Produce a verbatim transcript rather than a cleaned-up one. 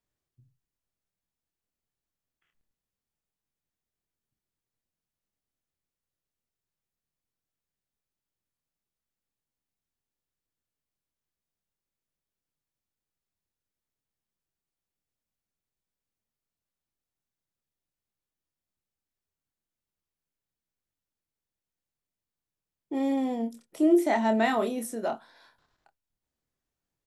嗯，听起来还蛮有意思的。